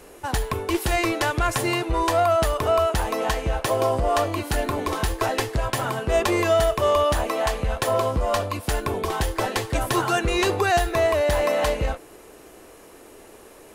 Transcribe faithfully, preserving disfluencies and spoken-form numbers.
Ife ina masimu oh oh ayaya oh oh ife numa kalikama baby oh oh ayaya oh oh ife numa kalikama ifugo ni igwe me ayaya